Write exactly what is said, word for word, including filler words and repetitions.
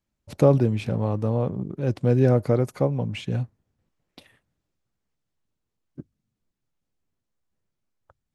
Aptal demiş ama adama etmediği hakaret kalmamış ya.